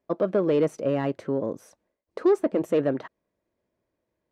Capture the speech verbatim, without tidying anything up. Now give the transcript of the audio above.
help of the latest A I tools, tools that can save them time.